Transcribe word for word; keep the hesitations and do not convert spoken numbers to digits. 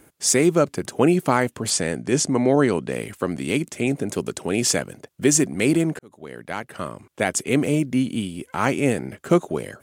Save up to twenty-five percent this Memorial Day from the eighteenth until the twenty-seventh. Visit made in cookware dot com. That's M A D E I N cookware